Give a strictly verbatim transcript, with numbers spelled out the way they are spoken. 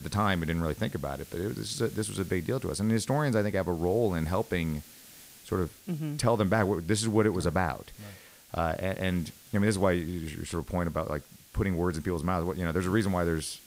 At the time, we didn't really think about it, but it was, this, was a, this was a big deal to us. And historians, I think, have a role in helping sort of mm-hmm. tell them back, this is what it was about. Right. Uh, and, and, I mean, this is why your sort of point about, like, putting words in people's mouths. You know, there's a reason why there's